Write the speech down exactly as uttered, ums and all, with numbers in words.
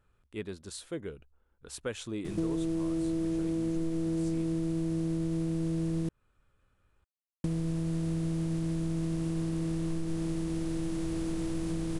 it is disfigured, especially in those parts which are usually concealed.